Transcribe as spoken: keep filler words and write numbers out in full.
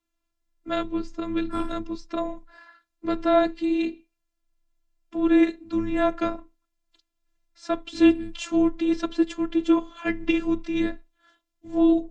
मैं पूछता हूँ, बिल्कुल मैं पूछता हूँ। बता कि पूरे दुनिया का सबसे हम्म, छोटी सबसे छोटी जो हड्डी होती है वो